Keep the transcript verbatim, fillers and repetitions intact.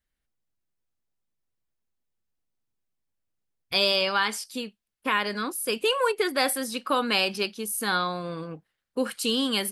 É, eu acho que, cara, não sei. Tem muitas dessas de comédia que são curtinhas